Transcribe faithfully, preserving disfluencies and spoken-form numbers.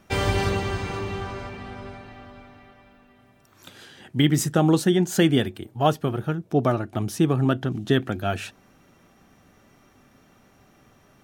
BBC தமிழோசையின் செய்தி அறிக்கை வாசிப்பவர்கள் பூபாலரட்னம், சீவகன் மற்றும் ஜெயபிரகாஷ்.